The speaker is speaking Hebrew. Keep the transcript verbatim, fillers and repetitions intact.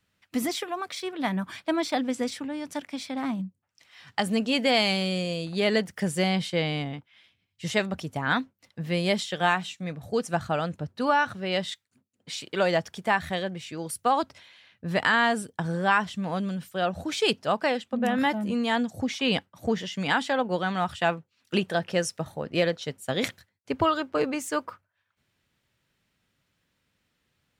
בזה שהוא לא מקשיב לנו, למשל בזה שהוא לא יוצר קשר עין. אז נגיד ילד כזה שיושב בכיתה, ויש רעש מבחוץ והחלון פתוח, ויש, לא יודעת, כיתה אחרת בשיעור ספורט, ואז הרעש מאוד מפריע לו חושית, אוקיי? יש פה באמת עניין חושי, חוש השמיעה שלו גורם לו עכשיו להתרכז פחות. ילד שצריך טיפול ריפוי בעיסוק?